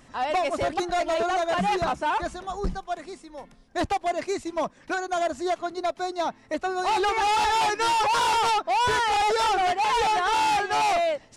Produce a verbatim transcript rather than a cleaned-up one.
A ver, vamos que a quién gana, Lorena García. Parejas, ¿ah? Que se me gusta parejísimo. Está parejísimo. Lorena García con Gina Peña. Está viendo. ¡Oh, no! ¡No! ¡No! ¡No!